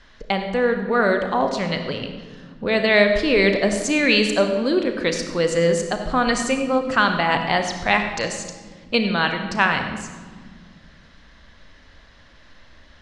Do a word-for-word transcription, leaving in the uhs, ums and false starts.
and third word alternately, where there appeared a series of ludicrous quizzes upon a single combat as practiced in modern times.